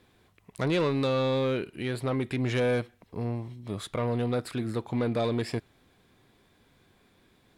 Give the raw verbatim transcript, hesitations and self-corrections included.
A nielen uh, je známy tým, že uh, spravil o ňom Netflix dokument, ale myslím,